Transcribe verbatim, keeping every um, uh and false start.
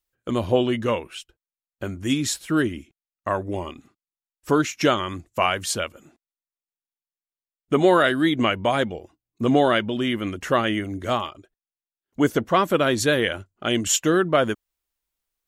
and the Holy Ghost, and these three are one. First John five seven. The more I read my Bible, the more I believe in the triune God. With the prophet Isaiah, I am stirred by the